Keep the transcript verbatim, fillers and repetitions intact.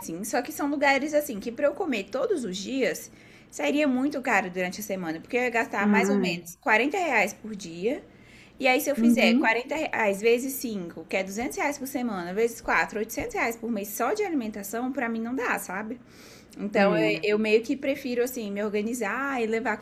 sim, só que são lugares, assim, que pra eu comer todos os dias, sairia muito caro durante a semana, porque eu ia gastar mais ou menos quarenta reais por dia. E aí, se eu fizer uhum. quarenta reais vezes cinco, que é duzentos reais por semana, vezes quatro, oitocentos reais por mês só de alimentação, pra mim não dá, sabe? Então, hum. eu, eu meio que prefiro, assim, me organizar e levar